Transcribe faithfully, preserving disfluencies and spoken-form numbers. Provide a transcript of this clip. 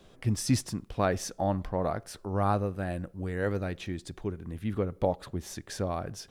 consistent place on products rather than wherever they choose to put it. And if you've got a box with six sides,